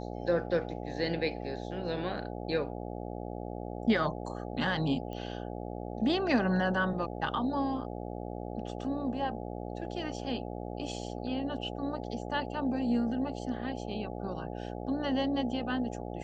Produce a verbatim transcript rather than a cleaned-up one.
dört dörtlük düzeni bekliyorsunuz ama yok. Yok. Yani bilmiyorum neden böyle ama tutum ya Türkiye'de şey iş yerine tutunmak isterken böyle yıldırmak için her şeyi yapıyorlar. Bunun nedeni ne diye ben de çok